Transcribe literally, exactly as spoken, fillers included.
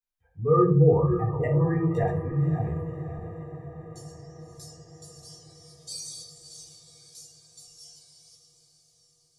Learn more at Emory dot E D U.